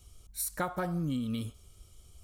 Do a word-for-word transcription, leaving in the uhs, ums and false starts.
Scapagnini.